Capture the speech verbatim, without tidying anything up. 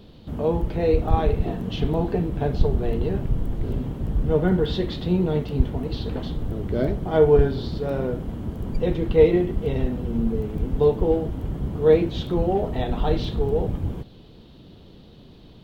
O K I N, Shamokin, Pennsylvania, November sixteenth, nineteen twenty-six. Okay. I was uh, educated in the local grade school and high school